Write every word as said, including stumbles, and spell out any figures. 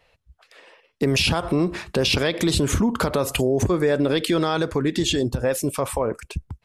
Im Schatten der schrecklichen Flutkatastrophe werden regionale politische Interessen verfolgt.